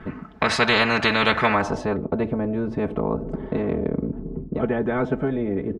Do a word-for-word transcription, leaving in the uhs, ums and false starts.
Og så det andet, det er noget, der kommer af sig selv, og det kan man nyde til efteråret. Øh, ja. Og der, der er selvfølgelig et